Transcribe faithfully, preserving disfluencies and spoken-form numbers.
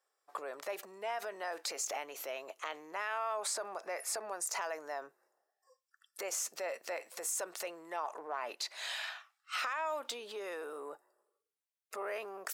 room. They've never noticed anything, and now someone that someone's telling them this that, that there's something not right. How do you bring